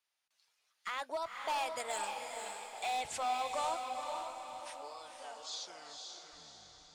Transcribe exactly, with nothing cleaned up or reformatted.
Água, pedra, é fogo, foda-se.